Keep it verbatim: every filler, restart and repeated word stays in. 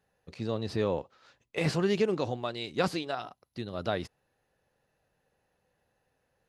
既存にせよ、え、それでいけるんか、ほんまに、安いなっていうのが第一。